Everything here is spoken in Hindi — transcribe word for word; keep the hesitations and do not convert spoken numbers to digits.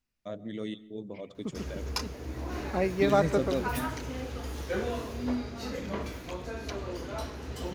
आर्मी लो, ये वो बहुत कुछ होता है ब्रो। हाँ ये बात तो सीरियस हो तुम। तो